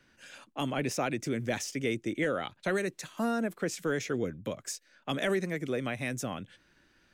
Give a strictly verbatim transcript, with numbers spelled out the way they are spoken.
Um, I decided to investigate the era. So I read a ton of Christopher Isherwood books, um, everything I could lay my hands on.